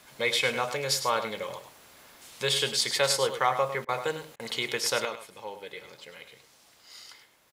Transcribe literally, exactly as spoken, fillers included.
Make sure nothing is sliding at all. This should successfully prop up your weapon and keep it set up for the whole video that you're making.